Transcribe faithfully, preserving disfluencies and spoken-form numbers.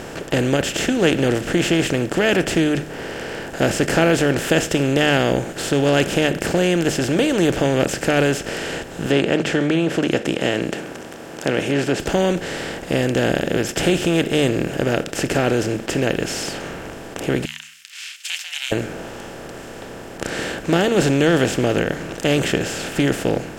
and much too late note of appreciation and gratitude. Uh, cicadas are infesting now, so while I can't claim this is mainly a poem about cicadas, they enter meaningfully at the end. Anyway, here's this poem, and uh, it was taking it in about cicadas and tinnitus. Here we go. Mine was a nervous mother, anxious, fearful,